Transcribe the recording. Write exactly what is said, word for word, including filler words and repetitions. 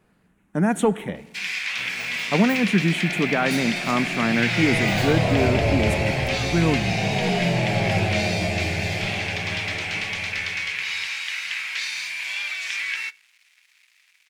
And that's okay. I want to introduce you to a guy named Tom Schreiner. He is a good dude. He is brilliant.